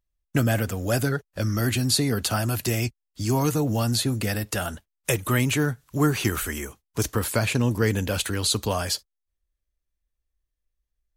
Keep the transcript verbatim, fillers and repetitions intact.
No matter the weather, emergency, or time of day, you're the ones who get it done. At Grainger, we're here for you with professional-grade industrial supplies.